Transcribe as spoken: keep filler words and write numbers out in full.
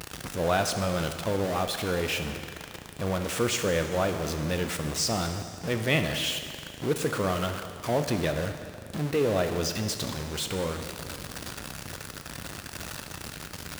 the last moment of total obscuration, and when the first ray of light was emitted from the sun, they vanished, with the corona altogether, and daylight was instantly restored.